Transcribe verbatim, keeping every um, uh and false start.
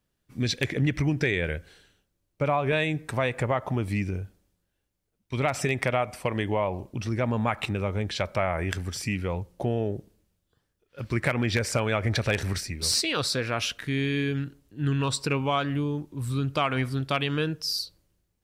Mas a, a minha pergunta era, para alguém que vai acabar com uma vida, poderá ser encarado de forma igual o desligar uma máquina de alguém que já está irreversível com aplicar uma injeção em alguém que já está irreversível? Sim, ou seja, acho que no nosso trabalho, voluntário ou involuntariamente,